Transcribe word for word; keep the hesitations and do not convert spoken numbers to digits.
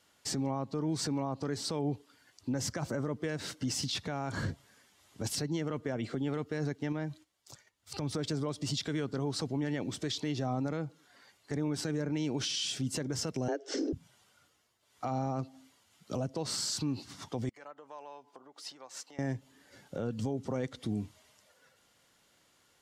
simulátorů. Simulátory jsou dneska v Evropě v PCčkách, ve střední Evropě a východní Evropě, řekněme. V tom, co ještě zbylo z PCčkového trhu, jsou poměrně úspěšný žánr, kterýmu my jsme věrný už více jak deset let. A letos to vygradovalo produkcí vlastně dvou projektů.